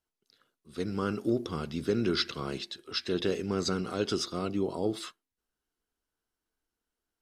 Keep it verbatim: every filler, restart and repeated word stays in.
Wenn mein Opa die Wände streicht, stellt er immer sein altes Radio auf?